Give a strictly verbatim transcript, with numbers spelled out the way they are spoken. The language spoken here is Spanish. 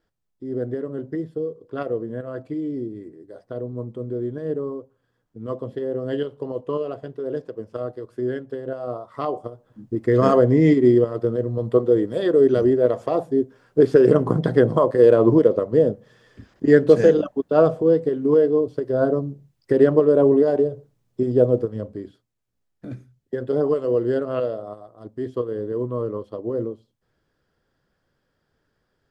y vendieron el piso. Claro, vinieron aquí, gastaron un montón de dinero, no consiguieron ellos, como toda la gente del este, pensaba que Occidente era jauja y que iban a venir y iban a tener un montón de dinero y la vida era fácil, y se dieron cuenta que no, que era dura también. Y entonces Sí. la putada fue que luego se quedaron, querían volver a Bulgaria y ya no tenían piso. Y entonces, bueno, volvieron a- a- al piso de, de uno de los abuelos.